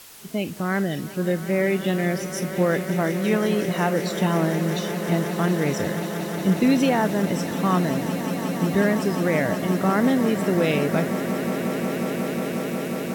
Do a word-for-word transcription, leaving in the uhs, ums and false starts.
We thank Garmin for their very generous support of our yearly Habits Challenge and fundraiser. Enthusiasm is common, endurance is rare, and Garmin leads the way by